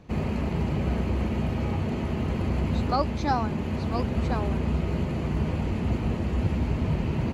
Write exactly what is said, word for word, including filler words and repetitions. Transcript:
Smoke showing. Smoke showing.